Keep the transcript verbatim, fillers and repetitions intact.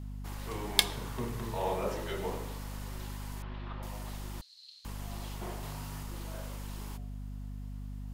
Oh, that's a good one.